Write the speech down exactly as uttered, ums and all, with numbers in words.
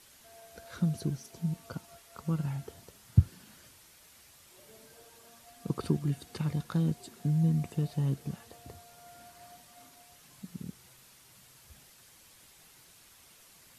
خمسة وستين كبر عدد. اكتب لي في التعليقات من فات هذا العدد.